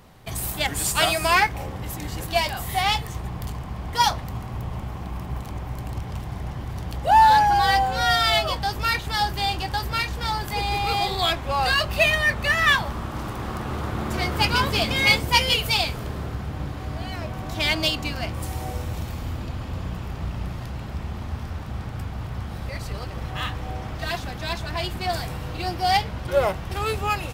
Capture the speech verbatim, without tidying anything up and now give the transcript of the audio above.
Yes. Yes. On your mark, get set, go. Woo! Come on, come on, come on. Get those marshmallows in. Get those marshmallows in. Oh my God. Go, Kayla, go. Ten seconds go, in. Ten seconds in. Can they do it? Seriously, look at that. Joshua, Joshua, how you feeling? You doing good? Yeah. Really funny.